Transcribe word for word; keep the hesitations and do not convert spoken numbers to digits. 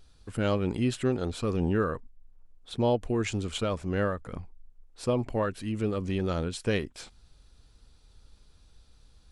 are found in Eastern and Southern Europe, small portions of South America, some parts even of the United States.